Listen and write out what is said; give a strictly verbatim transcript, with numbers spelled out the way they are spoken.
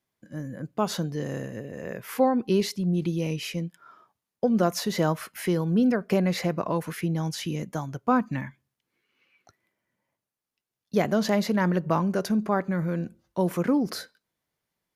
een, een passende vorm is, die mediation, omdat ze zelf veel minder kennis hebben over financiën dan de partner. Ja, dan zijn ze namelijk bang dat hun partner hun overroelt